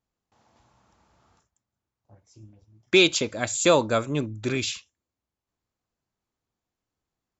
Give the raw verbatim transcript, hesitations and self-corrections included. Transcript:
печек осел говнюк дрыщ